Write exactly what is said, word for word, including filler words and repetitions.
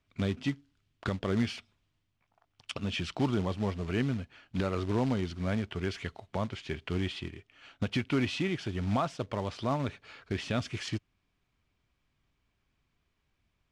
найти компромисс, значит, с курдами, возможно, временный, для разгрома и изгнания турецких оккупантов с территории Сирии. На территории Сирии, кстати, масса православных христианских святых.